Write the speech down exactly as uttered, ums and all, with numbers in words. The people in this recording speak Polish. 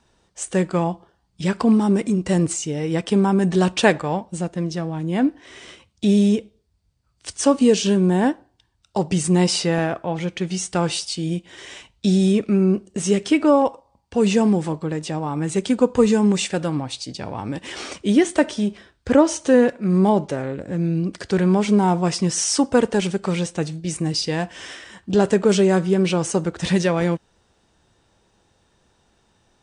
z tego, jaką mamy intencję, jakie mamy dlaczego za tym działaniem i w co wierzymy o biznesie, o rzeczywistości i z jakiego poziomu w ogóle działamy, z jakiego poziomu świadomości działamy. I jest taki prosty model, który można właśnie super też wykorzystać w biznesie, dlatego że ja wiem, że osoby, które działają